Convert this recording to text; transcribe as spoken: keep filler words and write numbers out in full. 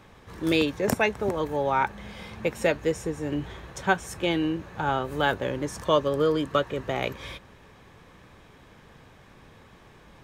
made just like the logo lot, except this is in Tuscan uh, leather, and it's called the Lily Bucket Bag.